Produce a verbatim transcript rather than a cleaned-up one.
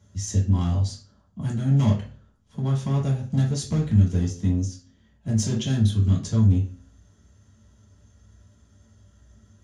said Myles. "I know not, for my father hath never spoken of these things, and Sir James would not tell me."